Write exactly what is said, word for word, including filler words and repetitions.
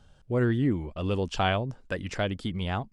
What are you, a little child, that you try to keep me out?